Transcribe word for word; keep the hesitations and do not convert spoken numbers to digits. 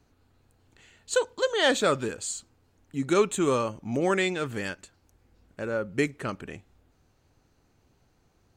So let me ask y'all this. You go to a morning event at a big company.